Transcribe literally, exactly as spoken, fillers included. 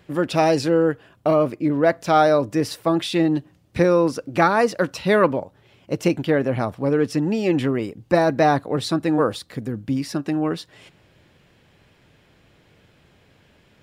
advertiser of erectile dysfunction pills. Guys are terrible at taking care of their health, whether it's a knee injury, bad back, or something worse. Could there be something worse?